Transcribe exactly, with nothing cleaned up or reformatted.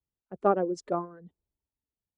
I thought I was gone.